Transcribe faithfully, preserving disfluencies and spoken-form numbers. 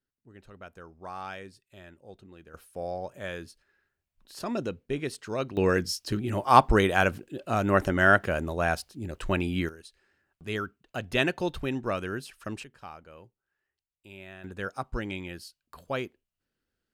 We're going to talk about their rise and ultimately their fall as some of the biggest drug lords to, you know, operate out of uh, North America in the last, you know, twenty years. They're identical twin brothers from Chicago, and their upbringing is quite